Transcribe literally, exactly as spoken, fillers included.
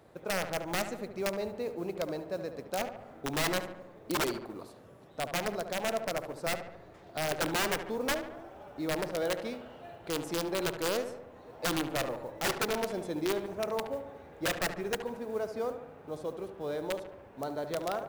trabajar más efectivamente únicamente al detectar humanos y vehículos. Tapamos la cámara para forzar al modo nocturno y vamos a ver aquí que enciende lo que es el infrarrojo. Ahí tenemos encendido el infrarrojo y a partir de configuración nosotros podemos mandar llamar